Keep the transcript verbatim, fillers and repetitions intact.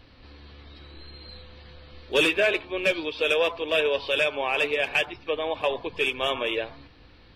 ولذلك النبي صلوات الله وسلامه عليه أحاديث بدن waxa uu ku tilmaamaya